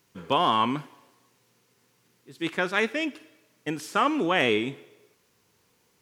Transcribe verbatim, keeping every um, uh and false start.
bum is because I think in some way